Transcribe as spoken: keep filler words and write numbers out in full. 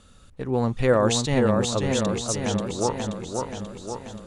It will impair our standing with other states of the world.